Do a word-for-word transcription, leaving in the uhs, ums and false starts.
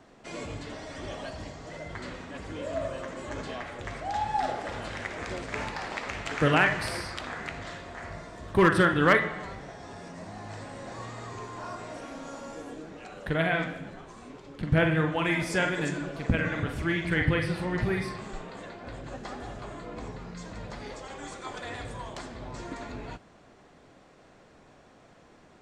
Relax. Quarter turn to the right. Could I have competitor one eighty-seven and competitor number three trade places for me, please?